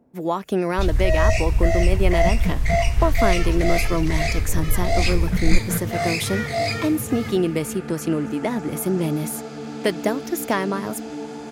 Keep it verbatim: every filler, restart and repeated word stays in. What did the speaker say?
walking around the Big Apple con tu media naranja, or finding the most romantic sunset overlooking the Pacific Ocean, and sneaking in besitos inolvidables in Venice. The Delta Sky Miles